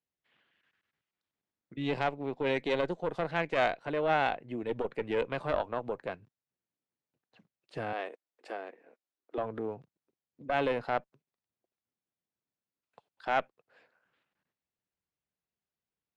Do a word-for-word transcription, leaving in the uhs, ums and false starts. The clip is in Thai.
ดีครับคุยคุยในเกมแล้วทุกคนค่อนข้างจะเขาเรียกว่าอยู่ในบทกันเยอะไม่ค่อยออกนอกบทกันใช่ใช่ลองดูได้เลยครับครับ